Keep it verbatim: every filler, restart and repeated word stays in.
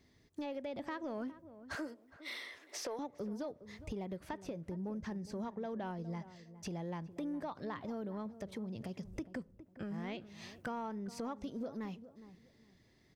Nghe cái tên đã khác rồi. Số học ứng dụng thì là được phát triển từ môn thần số học lâu đời, là chỉ là làm tinh gọn lại thôi, đúng không? Tập trung vào những cái tích cực. Đấy. Còn số học thịnh vượng này